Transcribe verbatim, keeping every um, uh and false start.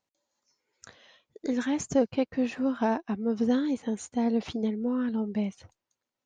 Il reste quelques jours à Mauvezin et s'installe finalement à Lombez.